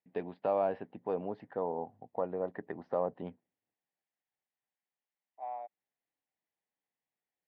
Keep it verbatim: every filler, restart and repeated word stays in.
¿Te gustaba ese tipo de música o, o cuál era el que te gustaba a ti? Ah,